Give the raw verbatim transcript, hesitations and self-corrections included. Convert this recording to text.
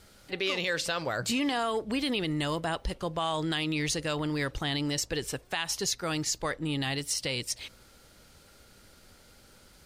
To be in here somewhere. Do you know, we didn't even know about pickleball nine years ago when we were planning this, but it's the fastest growing sport in the United States.